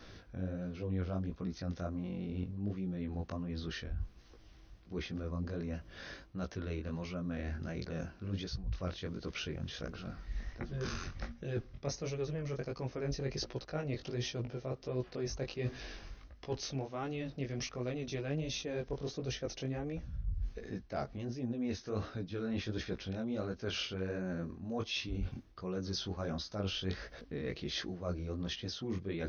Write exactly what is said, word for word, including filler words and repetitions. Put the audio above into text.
żołnierzami, policjantami i mówimy im o Panu Jezusie. Głosimy Ewangelię na tyle, ile możemy, na ile ludzie są otwarci, aby to przyjąć. Także. Pastorze, rozumiem, że taka konferencja, takie spotkanie, które się odbywa, to, to jest takie podsumowanie, nie wiem, szkolenie, dzielenie się po prostu doświadczeniami? Tak, między innymi jest to dzielenie się doświadczeniami, ale też e, młodsi koledzy słuchają starszych, e, jakieś uwagi odnośnie służby, jak